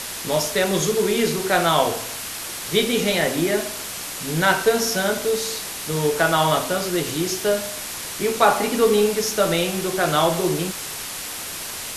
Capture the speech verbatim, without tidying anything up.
Nós temos o Luiz do canal Vida Engenharia, Natan Santos do canal Natan Legista e o Patrick Domingues também do canal Domingues.